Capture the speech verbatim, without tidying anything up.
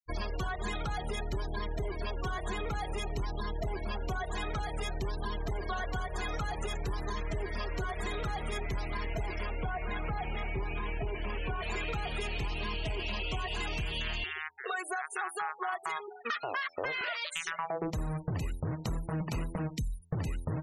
Мы за все заплатим.